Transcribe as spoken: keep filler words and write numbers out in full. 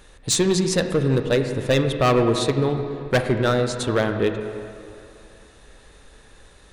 As soon as he set foot in the place, the famous barber was signalled, recognised, surrounded.